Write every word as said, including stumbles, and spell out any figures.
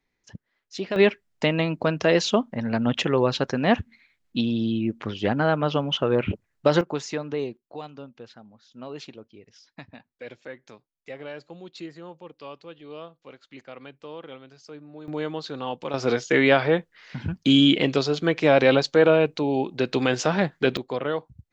Sí, Javier, ten en cuenta eso, en la noche lo vas a tener y pues ya nada más vamos a ver. Va a ser cuestión de cuándo empezamos, no de si lo quieres. Perfecto. Te agradezco muchísimo por toda tu ayuda, por explicarme todo. Realmente estoy muy, muy emocionado por hacer este viaje Ujú. y entonces me quedaré a la espera de tu, de tu mensaje, de tu correo.